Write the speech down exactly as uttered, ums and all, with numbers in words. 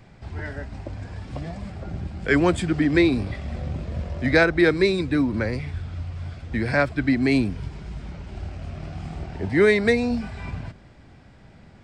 They want you to be mean. You got to be a mean dude, man. You have to be mean. If you ain't mean,